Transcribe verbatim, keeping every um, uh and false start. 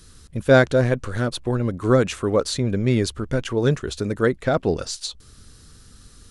In fact, I had perhaps borne him a grudge for what seemed to me his perpetual interest in the great capitalists.